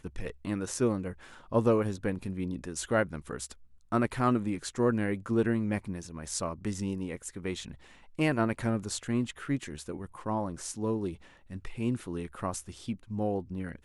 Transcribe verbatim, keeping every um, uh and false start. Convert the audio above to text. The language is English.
the pit and the cylinder, although it has been convenient to describe them first, on account of the extraordinary glittering mechanism I saw busy in the excavation, and on account of the strange creatures that were crawling slowly and painfully across the heaped mold near it.